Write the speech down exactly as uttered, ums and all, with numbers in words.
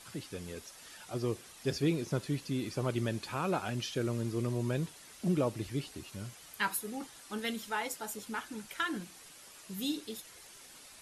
mache ich denn jetzt? Also deswegen ist natürlich die, ich sag mal, die mentale Einstellung in so einem Moment unglaublich wichtig, ne? Absolut. Und wenn ich weiß, was ich machen kann, wie ich